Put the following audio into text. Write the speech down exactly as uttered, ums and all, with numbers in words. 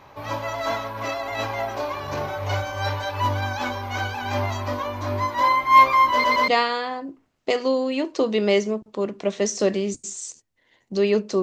Era pelo YouTube mesmo, por professores do YouTube.